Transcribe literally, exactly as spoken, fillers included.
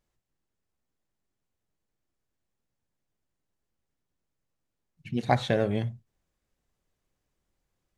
مش مدحت شلبي يعني.